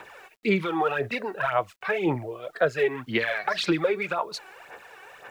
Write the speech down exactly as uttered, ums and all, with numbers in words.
even when I didn't have paying work, as in, yes. actually, maybe that was